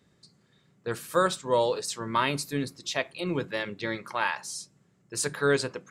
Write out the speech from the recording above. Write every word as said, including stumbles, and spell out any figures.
Their first role is to remind students to check in with them during class. This occurs at the